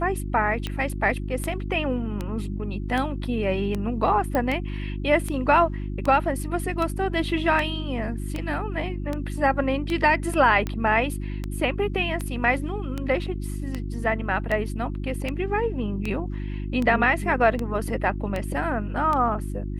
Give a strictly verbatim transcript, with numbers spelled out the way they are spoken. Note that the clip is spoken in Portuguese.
Faz parte, faz parte, porque sempre tem um- uns bonitão que aí não gosta, né? E assim, igual, igual eu falei, se você gostou, deixa o joinha. Se não, né? Não precisava nem de dar dislike, mas sempre tem assim, mas não, não deixa de se desanimar pra isso, não, porque sempre vai vir, viu? Ainda mais que Uhum. agora que você tá começando, nossa,